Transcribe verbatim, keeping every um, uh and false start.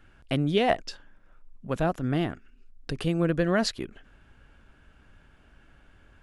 And yet, without the man, the king would have been rescued.